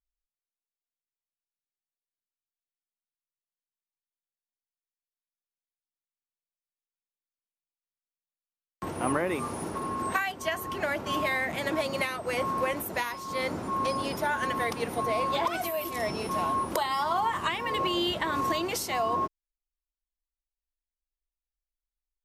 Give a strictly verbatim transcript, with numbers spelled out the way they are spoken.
I'm ready. Hi, Jessica Northey here, and I'm hanging out with Gwen Sebastian in Utah on a very beautiful day. Yes. What are we doing here in Utah? Well, I'm going to be um, playing a show.